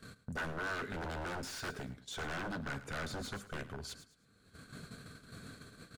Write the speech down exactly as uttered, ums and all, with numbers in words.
They were in an immense setting, surrounded by thousands of people.